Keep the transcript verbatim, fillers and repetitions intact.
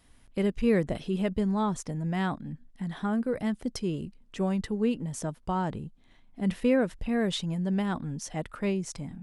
It appeared that he had been lost in the mountain, and hunger and fatigue, joined to weakness of body, and fear of perishing in the mountains, had crazed him.